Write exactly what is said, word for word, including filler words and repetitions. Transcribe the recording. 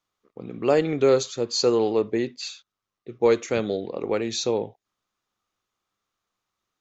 When the blinding dusk had settled a bit, the boy trembled at what he saw.